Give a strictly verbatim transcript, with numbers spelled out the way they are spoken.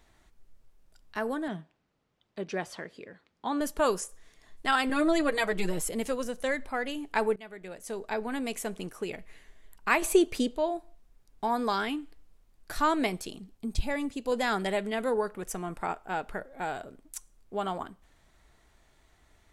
I want to address her here on this post. Now, I normally would never do this. And if it was a third party, I would never do it. So I want to make something clear. I see people online commenting and tearing people down that have never worked with someone pro, uh, per, uh, one-on-one.